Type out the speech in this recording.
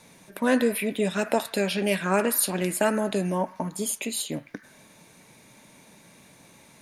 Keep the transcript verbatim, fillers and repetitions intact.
Point de vue du rapporteur général sur les amendements en discussion.